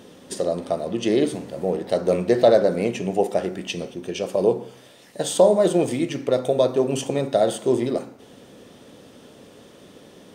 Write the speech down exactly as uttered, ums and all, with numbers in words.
Está lá no canal do Jason, tá bom? Ele está dando detalhadamente, eu não vou ficar repetindo aqui o que ele já falou. É só mais um vídeo para combater alguns comentários que eu vi lá.